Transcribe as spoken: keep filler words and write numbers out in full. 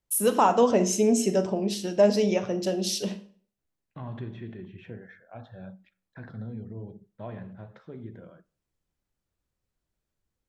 死法都很新奇的同时，但是也很真实。啊，对对对，确实是，而且他可能有时候导演他特意的